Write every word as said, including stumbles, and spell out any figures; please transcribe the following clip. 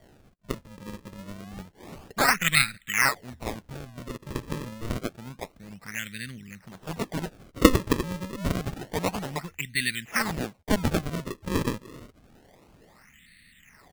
D'altra parte, non cagarvene nulla, e delle pensioni.